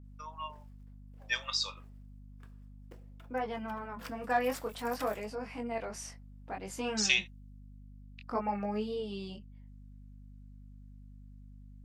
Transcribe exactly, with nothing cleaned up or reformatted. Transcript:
de uno, de uno solo. Vaya, no, no, nunca había escuchado sobre esos géneros. Parecen sí. como muy